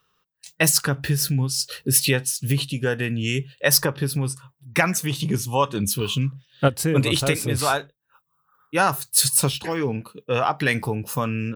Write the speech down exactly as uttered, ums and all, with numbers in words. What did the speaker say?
Eskapismus ist jetzt wichtiger denn je. Eskapismus, ganz wichtiges Wort inzwischen. Erzähl, und ich denke mir so, ja, Zerstreuung, äh, Ablenkung von